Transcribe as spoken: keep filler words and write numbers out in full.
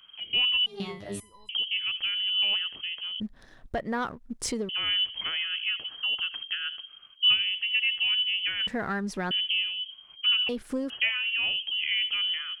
and as but not to the her arms round. They flew